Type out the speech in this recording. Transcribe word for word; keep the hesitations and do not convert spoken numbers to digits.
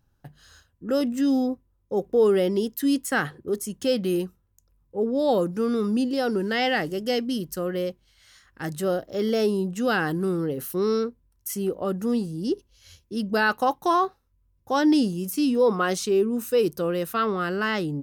lójú òpó rẹ̀ ní Twitter ló ti kéde owó ọ̀ọ́dúnrún mílíọ̀nù náírà gẹ́gẹ́ bí ìtọrẹ àjọ ẹlẹ́yinjú àánú rẹ̀ fún ti ọdún yìí. Ìgbà àkọ́kọ́ kọ́ nìyí tí yóò máa ṣe irúfẹ́ ìtọrẹ fáwọn aláìní.